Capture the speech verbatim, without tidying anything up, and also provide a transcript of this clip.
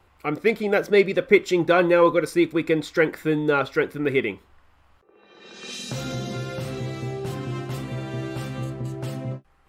I'm thinking that's maybe the pitching done. Now we've got to see if we can strengthen uh, strengthen the hitting.